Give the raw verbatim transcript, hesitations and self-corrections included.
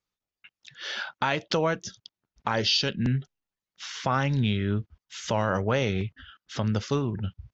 I thought I shouldn't find you far away from the food.